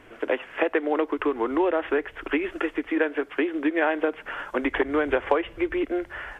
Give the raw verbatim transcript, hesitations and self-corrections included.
vielleicht fette Monokulturen, wo nur das wächst, riesen Pestizideinsatz, riesen Düngeeinsatz und die können nur in sehr feuchten Gebieten